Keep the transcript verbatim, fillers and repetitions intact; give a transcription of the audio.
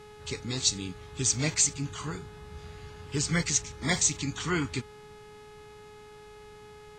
kept mentioning his Mexican crew. His Mex Mexican crew could